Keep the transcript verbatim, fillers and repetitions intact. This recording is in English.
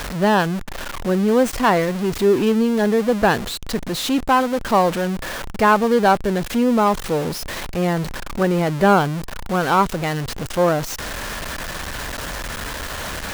Then, when he was tired, he threw Evening under the bench, took the sheep out of the cauldron, gobbled it up in a few mouthfuls, and, when he had done, went off again into the forest.